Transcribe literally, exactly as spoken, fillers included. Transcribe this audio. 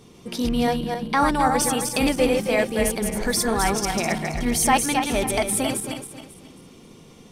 Leukemia, Eleanor receives innovative therapies and personalized care through Siteman Kids at Saint